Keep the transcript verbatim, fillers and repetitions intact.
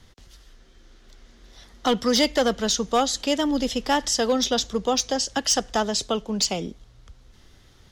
El projecte de pressupost queda modificat segons les propostes acceptades pel Consell.